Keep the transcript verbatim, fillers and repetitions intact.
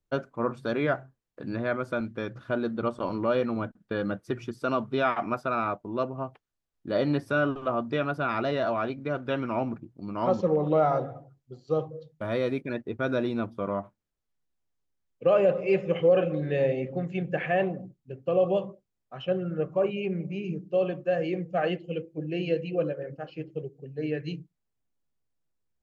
قرار سريع، ان هي مثلا ت- تخلي الدراسه اونلاين وما ت- ما تسيبش السنه تضيع مثلا على طلابها، لان السنه اللي هتضيع مثلا عليا او عليك دي هتضيع من عمري ومن عمرك. حصل والله يا علي، بالظبط. فهي دي كانت افاده لينا بصراحه. رأيك إيه في حوار إن يكون في امتحان للطلبة عشان نقيم بيه الطالب ده ينفع يدخل الكلية دي ولا ما ينفعش يدخل الكلية دي؟